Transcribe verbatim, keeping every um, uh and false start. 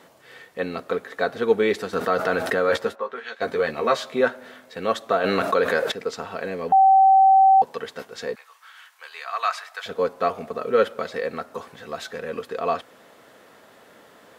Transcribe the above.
ennakko. Eli käytännössä kun viisitoista taitaa nyt käydä, jos tuo tyhjäkääntiveinä laskia, se nostaa ennakko, eli sieltä saadaan enemmän moottorista, että se ei mene liian alas. Ja sitten jos se koittaa humpata ylöspäin se ennakko, niin se laskee reilusti alas.